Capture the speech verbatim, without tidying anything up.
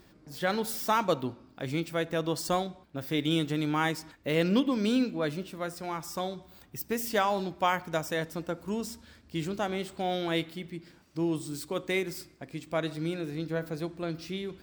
Já no sábado, a gente vai ter adoção na feirinha de animais. É, no domingo, a gente vai ter uma ação especial no Parque da Serra de Santa Cruz, que juntamente com a equipe dos escoteiros aqui de Pará de Minas, a gente vai fazer o plantio